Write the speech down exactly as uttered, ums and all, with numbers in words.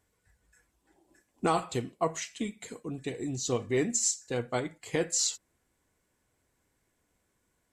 Nach dem Abstieg und der Insolvenz der Wildcats